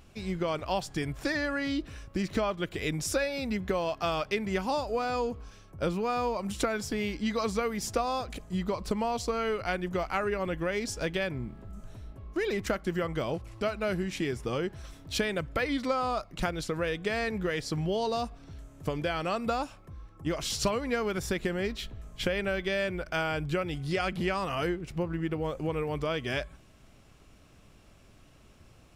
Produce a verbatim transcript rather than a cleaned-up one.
You've got an Austin Theory. These cards look insane. You've got uh, India Hartwell as well. I'm just trying to see. You got Zoe Stark. You've got Tommaso, and you've got Ariana Grace. Again, really attractive young girl. Don't know who she is though. Shayna Baszler, Candice LeRae again, Grayson Waller from Down Under. You got Sonya with a sick image. Shayna again, and Johnny Giagiano, which will probably be the one, one of the ones I get.